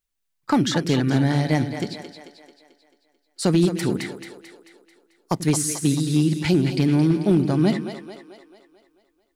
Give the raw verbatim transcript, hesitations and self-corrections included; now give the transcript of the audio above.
Kanskje til og med med renter. Så vi tror at hvis vi gir penger til noen ungdommer,